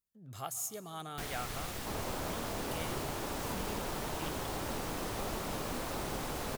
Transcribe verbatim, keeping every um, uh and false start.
भास्यमानायाः P के